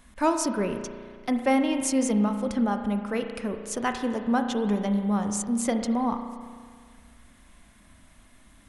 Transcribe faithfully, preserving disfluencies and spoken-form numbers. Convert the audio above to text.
Charles agreed, and Fanny and Susan muffled him up in a great coat so that he looked much older than he was, and sent him off.